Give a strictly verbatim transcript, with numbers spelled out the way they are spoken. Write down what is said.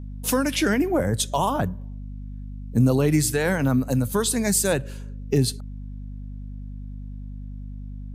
furniture anywhere. It's odd. And the lady's there, and I'm, and the first thing I said is,